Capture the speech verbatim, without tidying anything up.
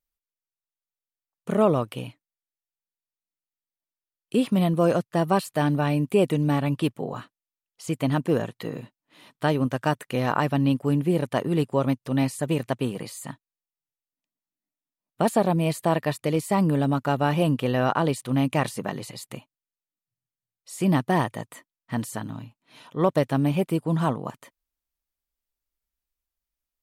Prologi. Ihminen voi ottaa vastaan vain tietyn määrän kipua. Sitten hän pyörtyy. Tajunta katkeaa aivan niin kuin virta ylikuormittuneessa virtapiirissä. Vasaramies tarkasteli sängyllä makaavaa henkilöä alistuneen kärsivällisesti. Sinä päätät, hän sanoi. Lopetamme heti kun haluat.